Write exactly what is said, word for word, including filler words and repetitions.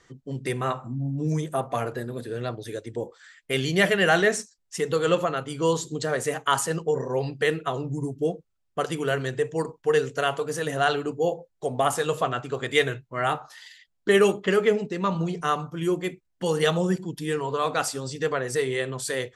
un tema muy aparte en cuestión de la música. Tipo, en líneas generales, siento que los fanáticos muchas veces hacen o rompen a un grupo, particularmente por, por el trato que se les da al grupo con base en los fanáticos que tienen, ¿verdad? Pero creo que es un tema muy amplio que podríamos discutir en otra ocasión, si te parece bien, no sé,